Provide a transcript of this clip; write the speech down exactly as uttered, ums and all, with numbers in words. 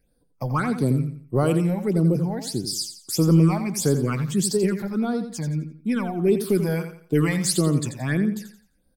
a wagon riding over them with horses. So the Melamed said, why don't you stay here for the night and, you know, wait for the, the rainstorm to end?